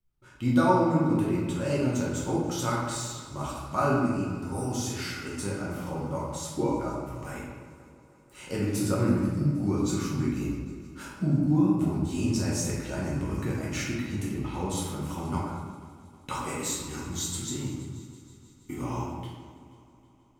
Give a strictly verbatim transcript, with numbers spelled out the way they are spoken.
Die Daumen unter den Trägern seines Rucksacks macht Balduin große Schritte an Frau Locks Vorgarten vorbei. Er will zusammen mit Ugur zur Schule gehen. Ugur wohnt jenseits der kleinen Brücke ein Stück hinter dem Haus von Frau Nock. Doch er ist nirgends zu sehen. Überhaupt.